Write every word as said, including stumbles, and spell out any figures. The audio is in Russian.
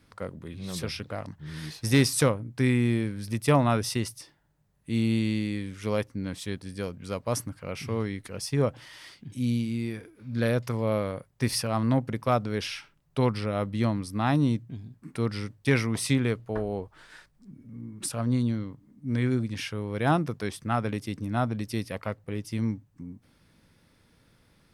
как бы ну, все да, шикарно. Да, здесь все, ты взлетел, надо сесть. И желательно все это сделать безопасно, хорошо и красиво. И для этого ты все равно прикладываешь тот же объем знаний, тот же, те же усилия по сравнению наивыгоднейшего варианта, то есть надо лететь, не надо лететь, а как полетим,